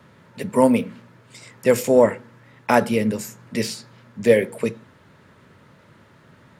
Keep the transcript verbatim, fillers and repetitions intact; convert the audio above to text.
the bromine. Therefore, at the end of this very quick